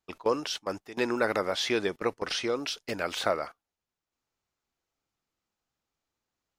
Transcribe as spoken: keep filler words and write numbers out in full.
Els balcons mantenen una gradació de proporcions en alçada.